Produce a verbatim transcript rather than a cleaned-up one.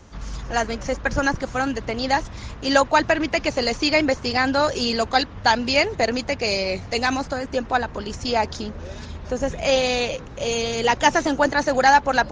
a las veintiséis personas que fueron detenidas, y lo cual permite que se les siga investigando y lo cual también permite que tengamos todo el tiempo a la policía aquí. Entonces, eh, eh, la casa se encuentra asegurada por la